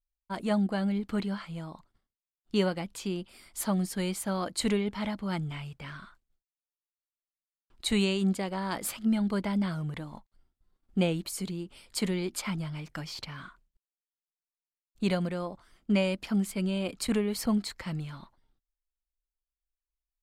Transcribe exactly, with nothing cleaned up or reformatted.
영광을 보려 하여 이와 같이 성소에서 주를 바라보았나이다. 주의 인자가 생명보다 나음으로 내 입술이 주를 찬양할 것이라. 이러므로 내 평생에 주를 송축하며